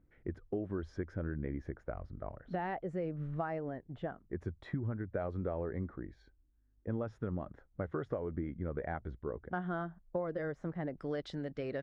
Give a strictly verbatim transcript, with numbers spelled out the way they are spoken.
It's over six hundred eighty-six thousand dollars. That is a violent jump. It's a two hundred thousand dollars increase in less than a month. My first thought would be, you know, the app is broken. Uh-huh. Or there's some kind of glitch in the data